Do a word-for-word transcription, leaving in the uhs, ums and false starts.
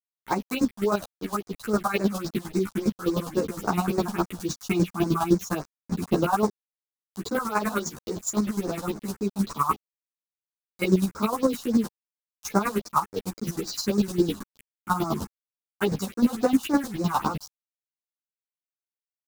I think what, what the tour guide has always been doing for a little bit is I'm going to have to just change my mindset, because I don't, the tour guide has, it's something that I don't think we can talk, and you probably shouldn't try to talk it because it's so unique. Um, a different adventure, yeah,